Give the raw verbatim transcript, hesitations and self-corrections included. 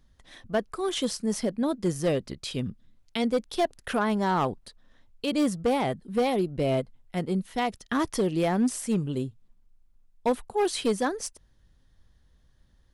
But consciousness had not deserted him, and it kept crying out, "It is bad, very bad, and in fact utterly unseemly." Of course his unst